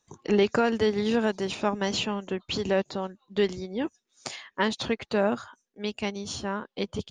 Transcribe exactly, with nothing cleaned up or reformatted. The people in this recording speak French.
L'école délivre des formations de pilotes de ligne, instructeurs, mécaniciens et techniciens.